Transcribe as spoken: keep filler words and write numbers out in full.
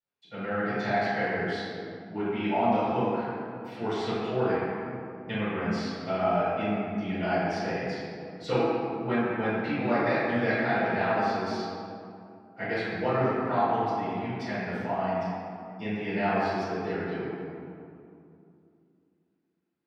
American taxpayers would be on the hook for supporting immigrants uh, in the United States. So when when people like that do that kind of analysis, I guess what are the problems that you tend to find in the analysis that they're doing?